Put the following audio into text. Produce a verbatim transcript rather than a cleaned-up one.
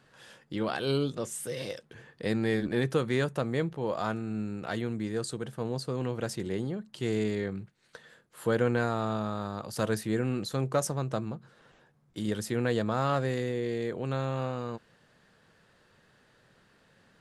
Igual, no sé. En, el- en estos videos también pues, han, hay un video súper famoso de unos brasileños que fueron a, o sea, recibieron, son casas fantasma, y recibieron una llamada de una,